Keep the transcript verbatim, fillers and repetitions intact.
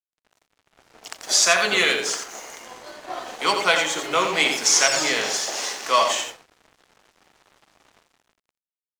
For seven years. Your pleasure to have known me for seven years. Gosh.